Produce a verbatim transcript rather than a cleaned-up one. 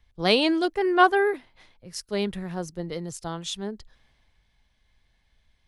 "Plain-looking, mother?" exclaimed her husband in astonishment.